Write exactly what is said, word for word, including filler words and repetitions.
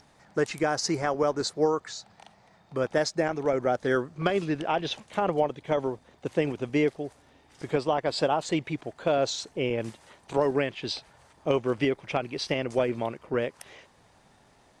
let you guys see how well this works. But that's down the road right there. Mainly, I just kind of wanted to cover the thing with the vehicle because, like I said, I see people cuss and throw wrenches over a vehicle trying to get standard wave on it correct.